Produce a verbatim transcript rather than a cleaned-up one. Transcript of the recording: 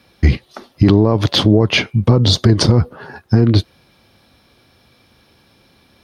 He loved to watch Bud Spencer and